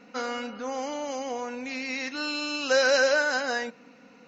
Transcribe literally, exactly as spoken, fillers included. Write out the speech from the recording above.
دون الله